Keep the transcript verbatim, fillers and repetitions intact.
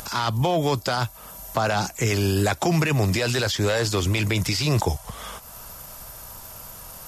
a Bogotá para el, la Cumbre Mundial de las Ciudades dos mil veinticinco.